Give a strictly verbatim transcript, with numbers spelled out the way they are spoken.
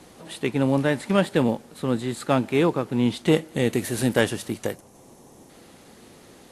指摘の問題につきましても、その事実関係を確認して、適切に対処していきたい。